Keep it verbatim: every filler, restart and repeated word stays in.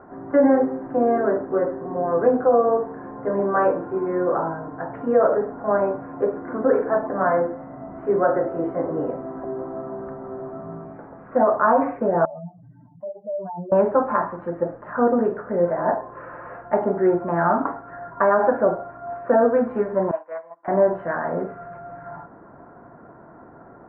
thinner skin with, with more wrinkles, then we might do um, a peel at this point. It's completely customized to what the patient needs. So I feel as though my nasal passages have totally cleared up. I can breathe now. I also feel so rejuvenated and energized.